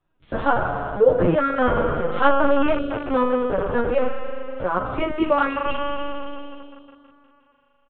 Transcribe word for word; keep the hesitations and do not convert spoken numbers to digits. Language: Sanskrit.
सः लोकयानं यथासमये अस्माकं कर्तव्यं प्राप्स्यति वा इति